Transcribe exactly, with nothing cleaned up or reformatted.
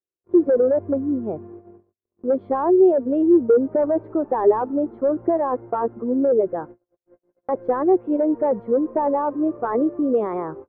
की जरूरत नहीं है। विशाल ने अगले ही दिन कवच को तालाब में छोड़कर आसपास घूमने लगा। अचानक हिरण का झुंड तालाब में पानी पीने आया।